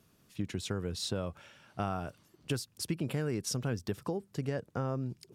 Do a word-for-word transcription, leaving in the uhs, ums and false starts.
future service. So uh, just speaking candidly, it's sometimes difficult to get um,